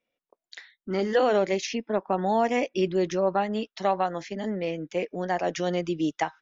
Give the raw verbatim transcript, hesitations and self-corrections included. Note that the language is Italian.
Nel loro reciproco amore i due giovani trovano finalmente una ragione di vita.